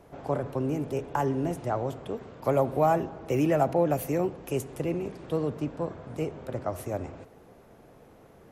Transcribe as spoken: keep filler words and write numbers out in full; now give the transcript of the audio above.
correspondiente al mes de agosto, con lo cual pedirle a la población que extreme todo tipo de precauciones.